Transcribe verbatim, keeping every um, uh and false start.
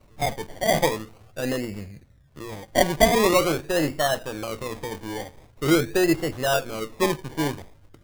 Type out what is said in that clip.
at the time, and then he just, you know, at the time he wasn't a thirty-five to no thirty-six, yeah. He was thirty-six yards, no, finished the season.